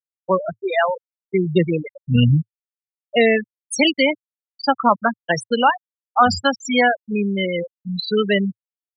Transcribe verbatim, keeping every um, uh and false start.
brød, og det er jo, det er jo virkelig lækkert. Mm-hmm. Øh, til det, så kommer ristet løg, og så siger min, øh, min søde ven